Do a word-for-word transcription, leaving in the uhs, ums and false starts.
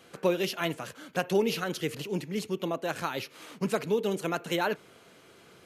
Bäuerisch einfach, platonisch handschriftlich und milchmuttermatriarchaisch und verknoten unsere Material...